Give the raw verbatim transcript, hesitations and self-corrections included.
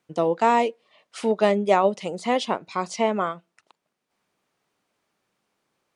道街附近有停車場泊車嗎